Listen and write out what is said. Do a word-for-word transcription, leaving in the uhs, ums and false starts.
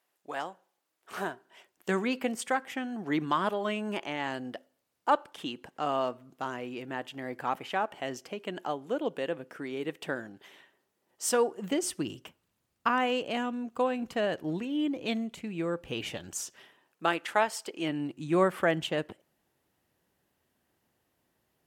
Well, the reconstruction, remodeling, and upkeep of my imaginary coffee shop has taken a little bit of a creative turn. So this week, I am going to lean into your patience, my trust in your friendship,